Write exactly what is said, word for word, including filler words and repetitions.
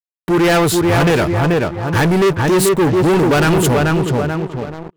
पुर्याओस् भनेर हामीले त्यसको गुण बनाउँछौं।